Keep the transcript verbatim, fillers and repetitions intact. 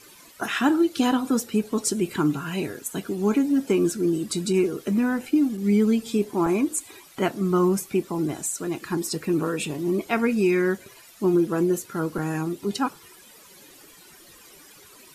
how do we get all those people to become buyers? Like, what are the things we need to do? And there are a few really key points that most people miss when it comes to conversion. And every year when we run this program, we talk